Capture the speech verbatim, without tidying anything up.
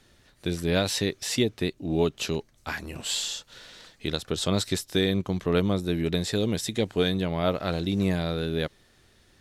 desde hace siete u ocho años. Y las personas que estén con problemas de violencia doméstica pueden llamar a la línea de, de